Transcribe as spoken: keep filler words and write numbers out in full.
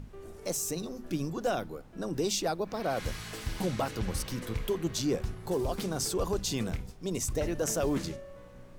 é sem um pingo d'água. Não deixe água parada. Combata o mosquito todo dia. Coloque na sua rotina. Ministério da Saúde.